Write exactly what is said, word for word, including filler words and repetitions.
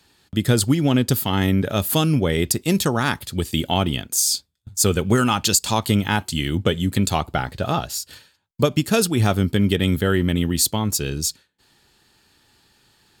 because we wanted to find a fun way to interact with the audience so that we're not just talking at you, but you can talk back to us. But because we haven't been getting very many responses,